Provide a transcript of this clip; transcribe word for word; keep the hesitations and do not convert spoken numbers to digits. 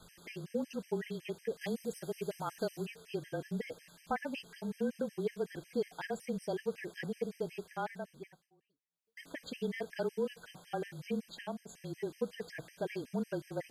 比优质服务器节次ஐந்து சதவீதமாக உயர்த்தியுள்ளது. பணவீக்கம் மீண்டும் உயர்வதற்கு அரசின் செலவுகள் அதிகரித்ததே காரணம் என கூறி எதிர்க்கட்சியினர் கரூர் காப்பாளர் ஜிம் சாமஸ் மீது குற்றச்சாட்டுகளை முன்வைத்து